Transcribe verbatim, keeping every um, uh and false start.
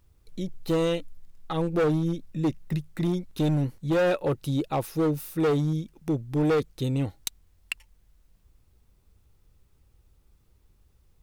Ike angboyi le krikri kenu ye oti afwe flei bobole kenio.